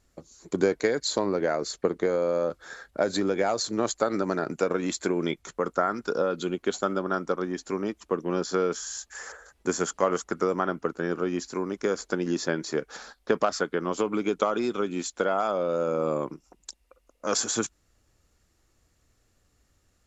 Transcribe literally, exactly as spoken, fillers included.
d'aquests són legals, perquè els il·legals no estan demanant el registre únic. Per tant, els únics que estan demanant el registre únic, perquè una de les, de les coses que te demanen per tenir el registre únic és tenir llicència. Què passa? Que no és obligatori registrar eh, a les